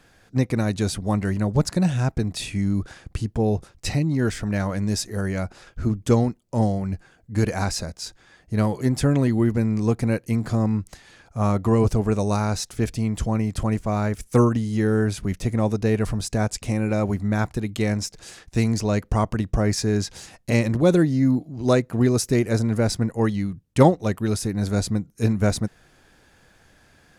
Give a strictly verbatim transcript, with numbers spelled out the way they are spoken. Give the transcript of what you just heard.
Nick and I just wonder, you know, what's going to happen to people ten years from now in this area who don't own good assets? You know, internally, we've been looking at income uh, growth over the last fifteen, twenty, twenty-five, thirty years. We've taken all the data from Stats Canada. We've mapped it against things like property prices. And whether you like real estate as an investment or you don't like real estate as investment, investment,